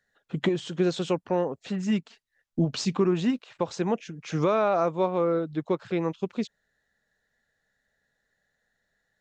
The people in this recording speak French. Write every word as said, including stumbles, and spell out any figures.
Que ce que ça soit sur le plan physique ou psychologique, forcément, tu, tu vas avoir euh, de quoi créer une entreprise.